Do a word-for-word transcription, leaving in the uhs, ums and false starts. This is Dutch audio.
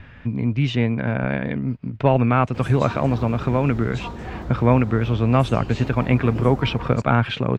In die zin uh, in bepaalde mate toch heel erg anders dan een gewone beurs. Een gewone beurs als een Nasdaq, daar zitten gewoon enkele brokers op, op aangesloten.